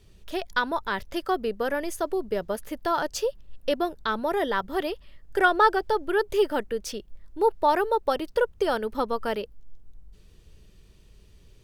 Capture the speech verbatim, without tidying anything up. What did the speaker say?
ଖେ ଆମ ଆର୍ଥିକ ବିବରଣୀ ସବୁ ବ୍ୟବସ୍ଥିତ ଅଛି ଏବଂ ଆମର ଲାଭରେ କ୍ରମାଗତ ବୃଦ୍ଧି ଘଟୁଛି, ମୁଁ ପରମ ପରିତୃପ୍ତି ଅନୁଭବ କରେ।